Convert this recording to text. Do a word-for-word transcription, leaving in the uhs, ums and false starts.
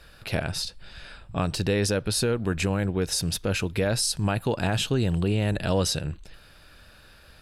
Cast. On today's episode, we're joined with some special guests, Michael Ashley and Leanne Ellison.